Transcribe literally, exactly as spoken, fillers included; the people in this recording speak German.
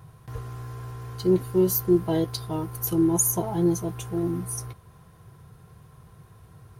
Den größten Beitrag zur Masse eines Atoms.